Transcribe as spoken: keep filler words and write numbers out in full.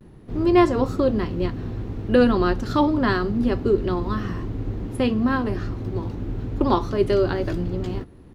ไม่แน่ใจว่าคืนไหนเนี่ยเดินออกมาจะเข้าห้องน้ำเหยียบอึน้องอะค่ะเซ็งมากเลยค่ะคุณหมอคุณหมอเคยเจออะไรแบบนี้ไหมอะ